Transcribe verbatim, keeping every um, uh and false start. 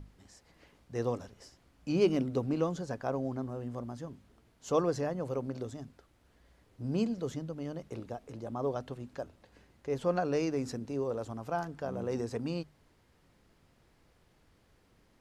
de dólares. Y en el dos mil once sacaron una nueva información. Solo ese año fueron mil doscientos. mil doscientos millones el, el llamado gasto fiscal, que son la ley de incentivo de la zona franca, la ley de semillas.